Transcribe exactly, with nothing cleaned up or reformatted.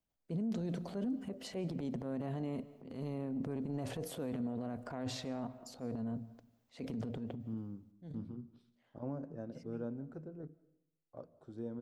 Benim duyduklarım hep şey gibiydi böyle hani e, böyle bir nefret söylemi olarak karşıya söylenen şekilde duydum. Hmm, Hı hı hı. hı. Ama yani öğrendiğim kadarıyla A- Kuzey